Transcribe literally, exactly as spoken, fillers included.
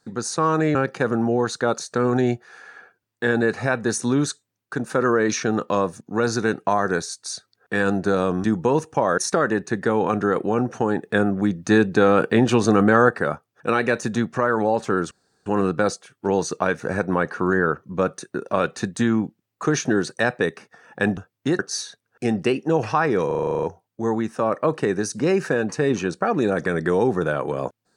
Bassani, Kevin Moore, Scott Stoney, and it had this loose confederation of resident artists. And um, do both parts. Started to go under at one point, and we did uh, Angels in America. And I got to do Prior Walters, one of the best roles I've had in my career. But uh, to do Kushner's epic, and it's in Dayton, Ohio, where we thought, okay, this gay Fantasia is probably not going to go over that well.